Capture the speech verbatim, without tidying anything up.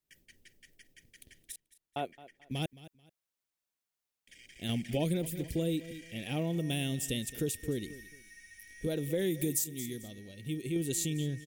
I, my, my, my, and I'm walking up to the plate, and out on the mound stands Chris Pretty, who had a very good senior year, by the way. He he was a senior